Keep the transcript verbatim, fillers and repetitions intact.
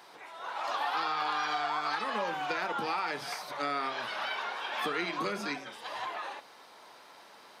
Uh, I don't know if that applies uh, for eating pussy.